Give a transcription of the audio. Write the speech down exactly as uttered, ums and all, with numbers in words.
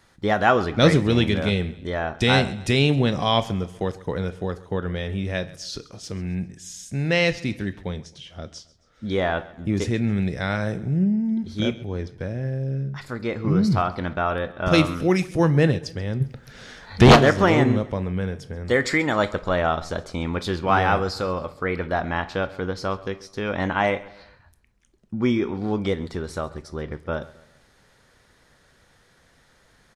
Yeah, that was a great that was a really game, good though. game. Yeah, Dame, I, Dame went off in the fourth quarter. In the fourth quarter, man, he had some nasty three point shots. Yeah, he was hitting him in the eye. Mm, he, that boy's bad. I forget who mm. was talking about it. Um, Played forty-four minutes, man. They yeah, they're playing up on the minutes, man. They're treating it like the playoffs, that team, which is why yeah. I was so afraid of that matchup for the Celtics too. And I, we we'll get into the Celtics later, but